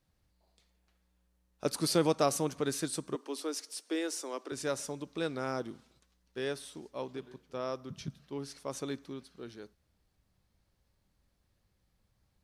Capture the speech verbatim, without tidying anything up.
A discussão e votação de pareceres sobre proposições que dispensam a apreciação do plenário. Peço ao deputado Tito Torres que faça a leitura dos projetos.